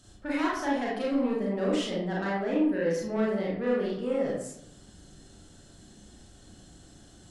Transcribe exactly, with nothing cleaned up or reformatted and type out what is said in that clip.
Perhaps I have given you the notion that my languor is more than it really is.